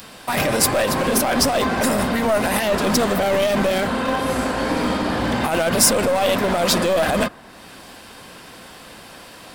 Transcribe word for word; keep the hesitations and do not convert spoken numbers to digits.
back of the splits, but it sounds like we weren't ahead until the very end there. And I'm just so delighted we managed to do it. And